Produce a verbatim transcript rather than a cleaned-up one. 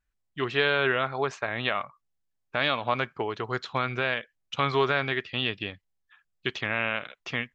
有些人还会散养，散养的话，那狗就会穿在穿梭在那个田野间，就挺让人挺